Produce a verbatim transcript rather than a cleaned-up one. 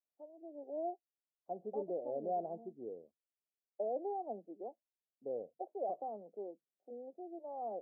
한식이고 한식인데 애매한 한식이에요. 애매한 한식이요? 네. 혹시 약간 그 중식이나